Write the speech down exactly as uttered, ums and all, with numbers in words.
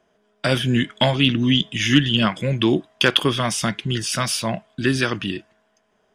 Avenue Henri Louis Julien Rondeau, quatre-vingt-cinq mille cinq cents Les Herbiers